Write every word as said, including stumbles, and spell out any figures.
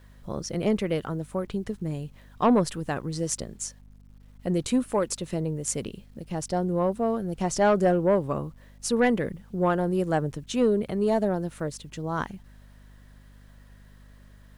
and entered it on the fourteenth of May, almost without resistance. And the two forts defending the city, the Castel Nuovo and the Castel del Uovo, surrendered, one on the eleventh of June and the other on the first of July.